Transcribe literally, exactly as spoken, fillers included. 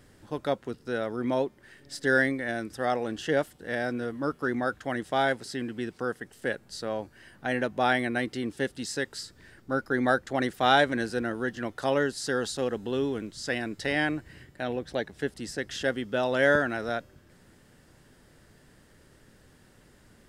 hook up with the remote steering and throttle and shift, and the Mercury Mark twenty-five seemed to be the perfect fit. So I ended up buying a nineteen fifty-six Mercury Mark twenty-five, and is in original colors, Sarasota blue and sand tan. Kind of looks like a fifty-six Chevy Bel Air, and I thought,